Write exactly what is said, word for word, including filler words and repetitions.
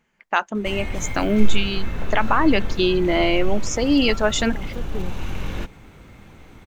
Tá também a questão de trabalho aqui, né, eu não sei, eu tô achando Com certeza.